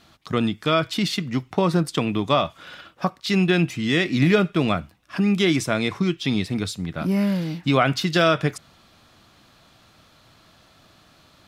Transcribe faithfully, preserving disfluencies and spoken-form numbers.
그러니까 칠십육 퍼센트 정도가 확진된 뒤에 일 년 동안 한 개 이상의 후유증이 생겼습니다. 예. 이 완치자 백